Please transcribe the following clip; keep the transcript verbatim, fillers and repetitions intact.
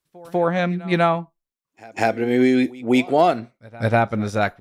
for him, you know? Happened to me week one. It happened to Zach